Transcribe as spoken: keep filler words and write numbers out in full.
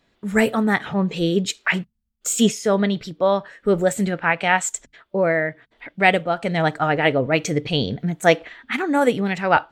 right on that homepage, I see so many people who have listened to a podcast or read a book and they're like, oh, I got to go right to the pain. And it's like, I don't know that you want to talk about